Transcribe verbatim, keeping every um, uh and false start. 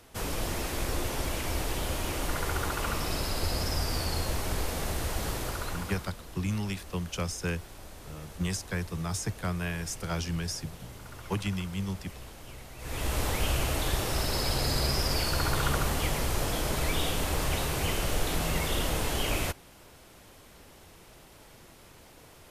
Ľudia tak plynuli v tom čase, dneska je to nasekané, strážime si hodiny, minúty.